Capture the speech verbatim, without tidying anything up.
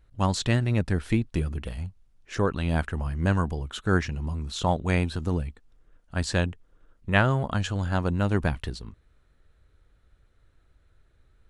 While standing at their feet the other day, shortly after my memorable excursion among the salt waves of the lake, I said, "Now I shall have another baptism."